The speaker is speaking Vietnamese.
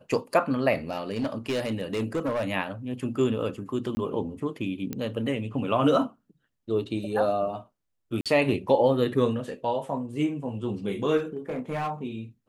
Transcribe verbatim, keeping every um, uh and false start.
trộm cắp nó lẻn vào lấy nợ kia hay nửa đêm cướp nó vào nhà đâu. Nhưng chung cư nếu ở chung cư tương đối ổn một chút thì, thì những cái vấn đề mình không phải lo nữa. Rồi thì uh, gửi xe gửi cộ, rồi thường nó sẽ có phòng gym, phòng dùng bể bơi thứ kèm theo, thì